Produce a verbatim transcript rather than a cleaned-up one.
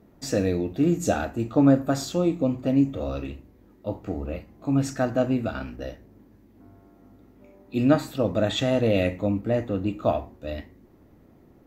essere utilizzati come vassoi contenitori oppure come scaldavivande. Il nostro braciere è completo di coppe